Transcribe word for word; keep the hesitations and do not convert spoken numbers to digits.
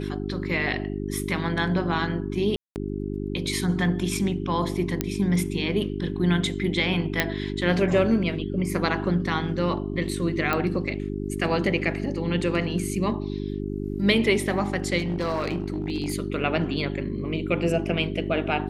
il fatto che stiamo andando avanti e ci sono tantissimi posti, tantissimi mestieri per cui non c'è più gente. Cioè l'altro giorno un mio amico mi stava raccontando del suo idraulico, che stavolta gli è capitato uno giovanissimo, mentre stava facendo i tubi sotto il lavandino, che non mi ricordo esattamente quale parte